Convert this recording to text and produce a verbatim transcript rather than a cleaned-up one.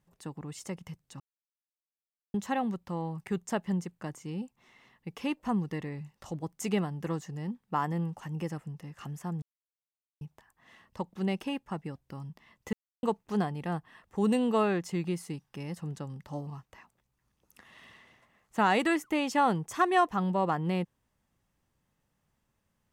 본격적으로 시작이 됐죠. 촬영부터 교차 편집까지 케이팝 무대를 더 멋지게 만들어주는 많은 관계자분들 감사합니다. 덕분에 케이팝이 어떤 듣는 것뿐 아니라 보는 걸 즐길 수 있게 점점 더 것 같아요. 자, 아이돌 스테이션 참여 방법 안내